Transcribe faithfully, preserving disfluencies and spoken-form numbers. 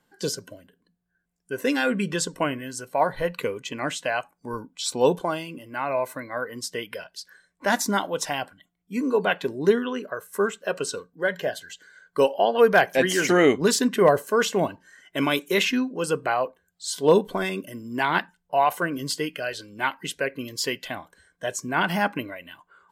disappointed. The thing I would be disappointed in is if our head coach and our staff were slow playing and not offering our in-state guys. That's not what's happening. You can go back to literally our first episode, Redcasters. Go all the way back three That's years true. ago. Listen to our first one. And my issue was about slow playing and not offering in-state guys and not respecting in-state talent. That's not happening right now.